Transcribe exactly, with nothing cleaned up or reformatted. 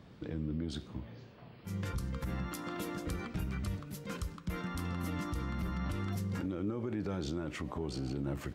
in the musical. No, nobody dies of natural causes in Africa.